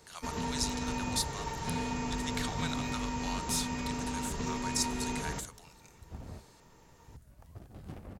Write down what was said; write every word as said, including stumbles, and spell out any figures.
Grammar-Neusiedl an der Ostbahn wird wie kaum ein anderer Ort mit dem Begriff Arbeitslosigkeit verbunden.